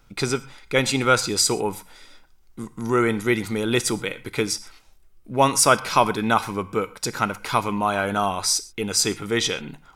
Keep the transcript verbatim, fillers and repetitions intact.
because of going to university has sort of ruined reading for me a little bit, because once I'd covered enough of a book to kind of cover my own arse in a supervision,